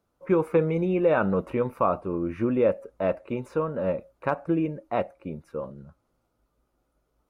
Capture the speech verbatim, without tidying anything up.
Nel doppio femminile hanno trionfato Juliet Atkinson e Kathleen Atkinson.